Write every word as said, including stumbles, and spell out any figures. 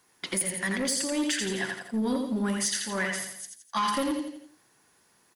is an understory tree of cool, moist forests, often